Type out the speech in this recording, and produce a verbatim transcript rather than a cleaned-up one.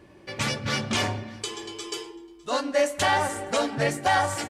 ¿Dónde estás? ¿Dónde estás?